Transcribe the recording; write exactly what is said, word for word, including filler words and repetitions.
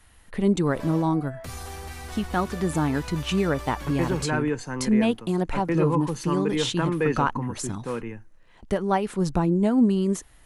could endure it no longer. He felt a desire to jeer at that beatitude, to make Anna Pavlovna feel that she had forgotten herself, that life was by no means